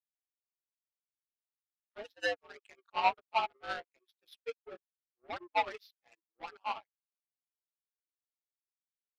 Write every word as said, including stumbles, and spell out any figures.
President Lincoln called upon Americans to speak with one voice and one heart.